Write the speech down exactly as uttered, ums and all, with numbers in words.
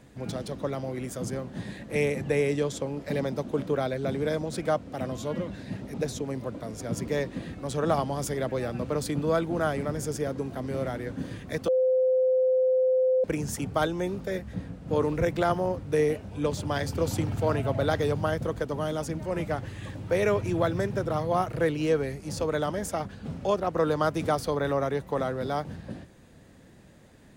Muchachos con la movilización eh, de ellos son elementos culturales. La libre de música para nosotros es de suma importancia, así que nosotros la vamos a seguir apoyando, pero sin duda alguna hay una necesidad de un cambio de horario. Esto principalmente por un reclamo de los maestros sinfónicos, ¿verdad? Aquellos maestros que tocan en la sinfónica, pero igualmente trajo a relieve y sobre la mesa otra problemática sobre el horario escolar, ¿verdad?